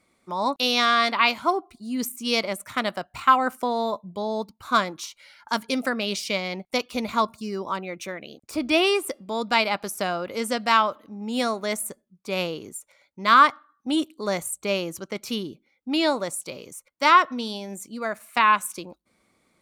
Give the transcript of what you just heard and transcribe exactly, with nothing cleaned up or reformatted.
And I hope you see it as kind of a powerful, bold punch of information that can help you on your journey. Today's Bold Bite episode is about meal-less days, not meatless days with a T, meal-less days. That means you are fasting